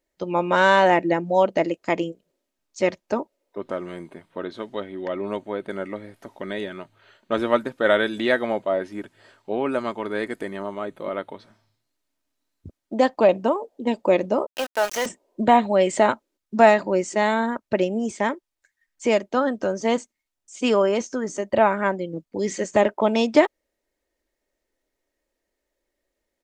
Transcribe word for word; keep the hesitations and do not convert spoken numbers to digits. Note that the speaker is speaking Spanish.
tu mamá, darle amor, darle cariño, ¿cierto? Totalmente. Por eso, pues igual uno puede tener los gestos con ella, ¿no? No hace falta esperar el día como para decir, hola, me acordé de que tenía mamá y toda la cosa. De acuerdo, de acuerdo. Entonces, bajo esa, bajo esa premisa, ¿cierto? Entonces, si hoy estuviste trabajando y no pudiste estar con ella,